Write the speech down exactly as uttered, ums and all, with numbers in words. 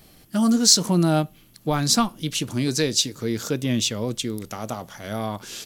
然后那个时候呢，晚上一批朋友在一起可以喝点小酒打打牌啊，